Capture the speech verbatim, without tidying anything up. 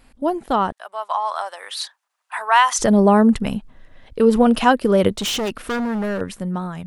One thought, above all others, harassed and alarmed me. It was one calculated to shake firmer nerves than mine.